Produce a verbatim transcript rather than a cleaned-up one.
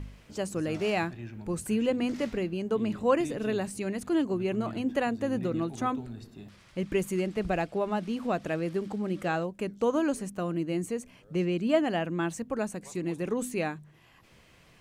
Rechazó la idea, posiblemente previendo mejores relaciones con el gobierno entrante de Donald Trump. El presidente Barack Obama dijo a través de un comunicado que todos los estadounidenses deberían alarmarse por las acciones de Rusia.